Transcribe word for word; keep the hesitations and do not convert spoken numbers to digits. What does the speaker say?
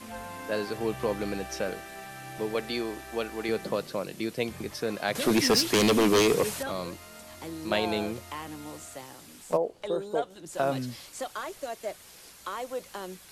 that is a whole problem in itself. But what do you what what are your thoughts on it? Do you think it's an actually sustainable way of um, mining? Animal sounds. Well, first I love them so um, much. So I thought that I would um,